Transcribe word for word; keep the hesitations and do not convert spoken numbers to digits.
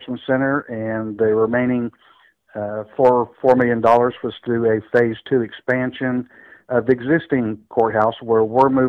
Center, and the remaining uh, four four million dollars was to do a phase two expansion of the existing courthouse, where we're moving